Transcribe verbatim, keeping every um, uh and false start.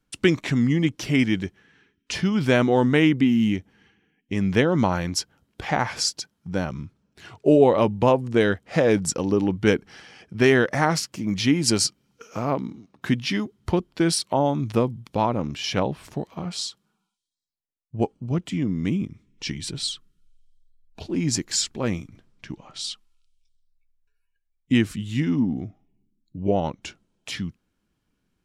been communicated to them, or maybe in their minds past them or above their heads a little bit. They're asking Jesus, um, could you put this on the bottom shelf for us? What, what do you mean, Jesus? Please explain to us. If you want to